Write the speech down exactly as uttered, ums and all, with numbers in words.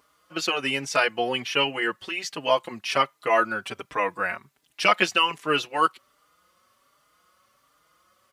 Episode of the Inside Bowling Show, we are pleased to welcome Chuck Gardner to the program. Chuck is known for his work